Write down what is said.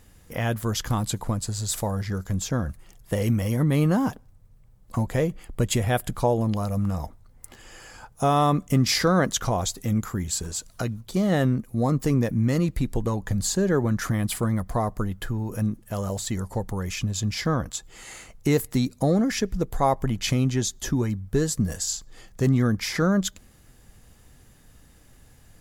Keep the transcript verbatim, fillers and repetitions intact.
adverse consequences as far as you're concerned. They may or may not, okay? But you have to call and let them know. Um, insurance cost increases. Again, one thing that many people don't consider when transferring a property to an L L C or corporation is insurance. If the ownership of the property changes to a business, then your insurance